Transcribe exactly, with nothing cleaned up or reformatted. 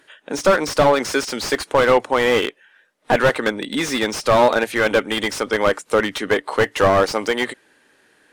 and start installing System six point oh point eight. I'd recommend the easy install, and if you end up needing something like thirty-two bit quick draw or something, you can